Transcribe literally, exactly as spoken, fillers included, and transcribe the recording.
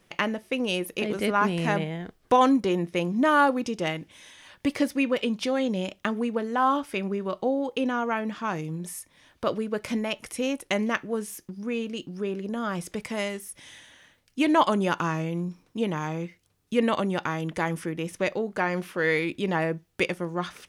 And the thing is, it they was like a it. bonding thing. No, we didn't. Because we were enjoying it and we were laughing. We were all in our own homes, but we were connected. And that was really, really nice because you're not on your own, you know. You're not on your own going through this. We're all going through, you know, a bit of a rough